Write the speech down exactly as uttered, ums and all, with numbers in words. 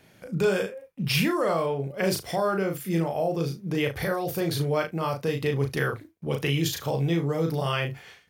The Giro, as part of, you know, all the, the apparel things and whatnot they did with their, what they used to call New Road line,